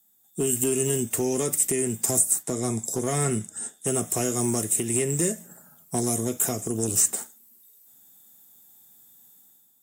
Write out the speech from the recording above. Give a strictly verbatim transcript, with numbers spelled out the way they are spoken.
өздөрүнүн Тоорат китебин тастыктаган Куран жана пайгамбар келгенде аларга капир болушту.